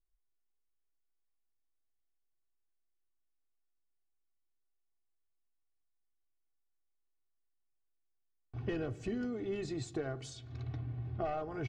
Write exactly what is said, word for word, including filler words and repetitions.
In a few easy steps, uh, I want to